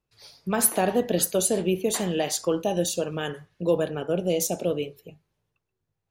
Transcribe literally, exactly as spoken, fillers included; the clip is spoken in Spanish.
Más tarde prestó servicios en la escolta de su hermano, gobernador de esa provincia.